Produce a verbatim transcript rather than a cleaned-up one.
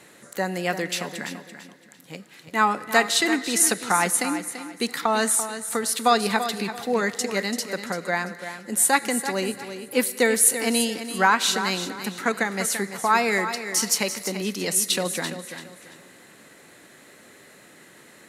than the other children. Okay. Now, that shouldn't be surprising because, first of all, you have to be poor to get into the program. And secondly, if there's any rationing, the program is required to take the neediest children.